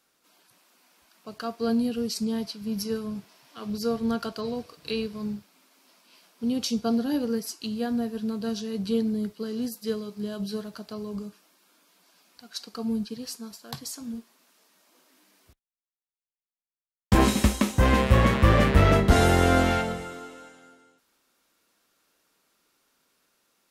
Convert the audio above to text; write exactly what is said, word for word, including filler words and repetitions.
Пока планирую снять видео обзор на каталог Avon. Мне очень понравилось, и я, наверное, даже отдельный плейлист сделаю для обзора каталогов. Так что, кому интересно, оставайтесь со мной.